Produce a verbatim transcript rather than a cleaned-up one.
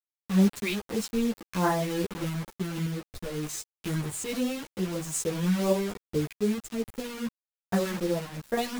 I treat this week, I went to a new place in the city. It was a similar retreat type thing. I went with all my friends.